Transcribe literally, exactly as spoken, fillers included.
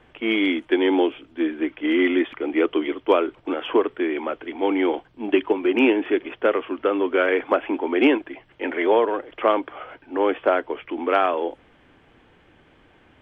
Aquí tenemos, desde que él es candidato virtual, una suerte de matrimonio de conveniencia que está resultando cada vez más inconveniente. En rigor, Trump no está acostumbrado